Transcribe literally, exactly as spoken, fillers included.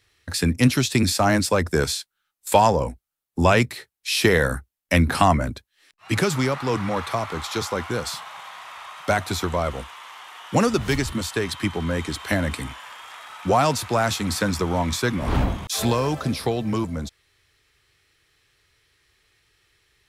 And interesting science like this, follow, like, share, and comment, because we upload more topics just like this. Back to survival. One of the biggest mistakes people make is panicking. Wild splashing sends the wrong signal. Slow, controlled movements